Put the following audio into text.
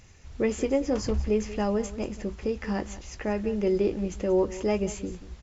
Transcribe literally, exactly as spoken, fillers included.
residents also placed flowers next to placards describing the late Mister Wok's legacy